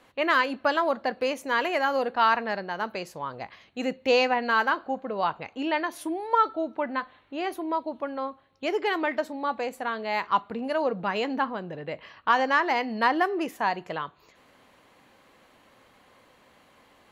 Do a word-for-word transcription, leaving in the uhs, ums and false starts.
ஏன்னா இப்போல்லாம் ஒருத்தர் பேசினாலே ஏதாவது ஒரு காரணம் இருந்தால் தான் பேசுவாங்க. இது தேவைன்னா தான் கூப்பிடுவாங்க. இல்லைன்னா சும்மா கூப்பிடுனா ஏன் சும்மா கூப்பிடணும், எதுக்கு நம்மள்ட்ட சும்மா பேசுகிறாங்க அப்படிங்கிற ஒரு பயம்தான் வந்துடுது. அதனால் நலம் விசாரிக்கலாம்.